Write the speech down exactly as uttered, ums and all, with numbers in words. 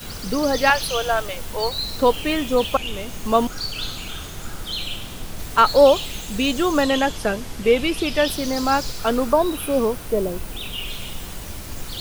दो हज़ार सोलह में ओ थोपिल जोपन में मम आ ओ बीजू मेननक संग बेबी सीटर सिनेमाक अनुबंध सेहो केलथि।